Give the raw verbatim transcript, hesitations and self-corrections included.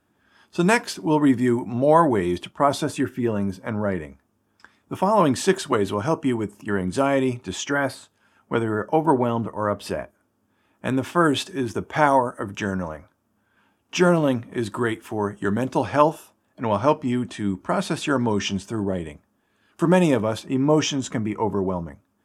So next, we'll review more ways to process your feelings and writing. The following six ways will help you with your anxiety, distress, whether you're overwhelmed or upset. And the first is the power of journaling. Journaling is great for your mental health and will help you to process your emotions through writing. For many of us, emotions can be overwhelming.